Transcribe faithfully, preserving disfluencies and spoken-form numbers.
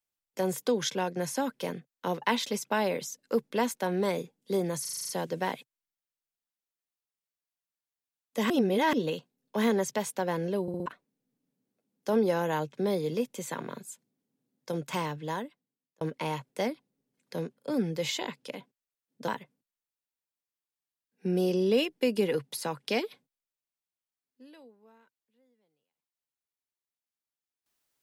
Den storslagna saken av Ashley Spires, uppläst av mig, Lina Söderberg. Det här är Mirelli och hennes bästa vän Loa. De gör allt möjligt tillsammans. De tävlar, de äter, de undersöker. Där. Millie bygger upp saker. Loa